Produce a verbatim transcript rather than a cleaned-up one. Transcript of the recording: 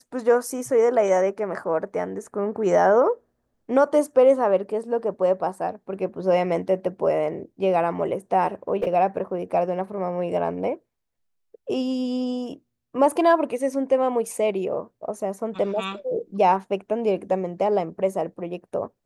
pues yo sí soy de la idea de que mejor te andes con cuidado. No te esperes a ver qué es lo que puede pasar, porque pues obviamente te pueden llegar a molestar o llegar a perjudicar de una forma muy grande. Y más que nada porque ese es un tema muy serio, o sea, son temas que Ujú. ya afectan directamente a la empresa, al proyecto.